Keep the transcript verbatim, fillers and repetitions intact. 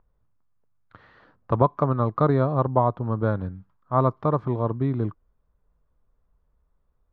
تبقى من القرية أربعة مبان على الطرف الغربي للقرية.